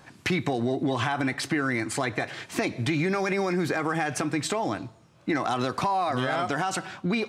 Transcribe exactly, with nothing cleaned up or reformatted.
people will, will have an experience like that. Think, do you know anyone who's ever had something stolen? You know, out of their car or yeah. out of their house? We